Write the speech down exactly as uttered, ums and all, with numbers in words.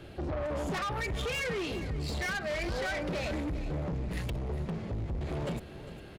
Sour cherry, strawberry shortcake.